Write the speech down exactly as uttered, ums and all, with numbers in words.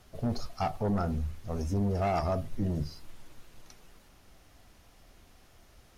Elle se rencontre à Oman dans les Émirats arabes unis.